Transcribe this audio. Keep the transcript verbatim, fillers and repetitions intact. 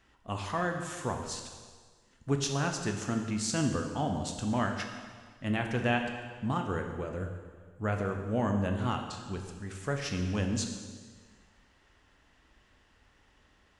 A hard frost, which lasted from December almost to March, and after that, moderate weather, rather warm than hot, with refreshing winds.